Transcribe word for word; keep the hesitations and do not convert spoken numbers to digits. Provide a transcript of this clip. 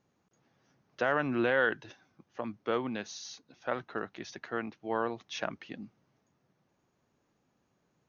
Darren Laird from Bowness, Falkirk is the current world champion.